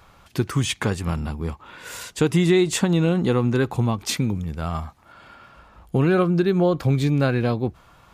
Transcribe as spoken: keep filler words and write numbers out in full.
두 시까지 만나고요. 저 디제이 천이는 여러분들의 고막 친구입니다. 오늘 여러분들이 뭐 동짓날이라고